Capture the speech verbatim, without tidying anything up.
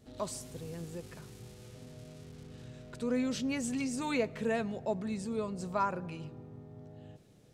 ostry języka, który już nie zlizuje kremu, oblizując wargi,